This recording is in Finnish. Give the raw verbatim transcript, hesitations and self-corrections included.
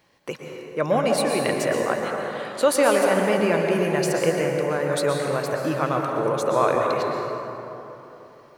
Ja monisyinen sellainen. Sosiaalisen median vilinässä eteen tulee jos jonkinlaista ihanalta kuulostavaa yhdistelmää.